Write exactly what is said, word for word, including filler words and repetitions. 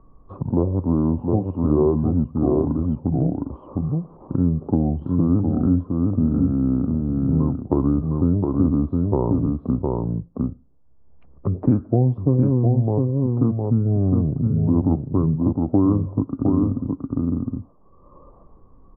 las redes sociales y todo eso, ¿no? Entonces, este, me parece interesante. ¿Qué cosas más que de repente puedes, puedes, eh,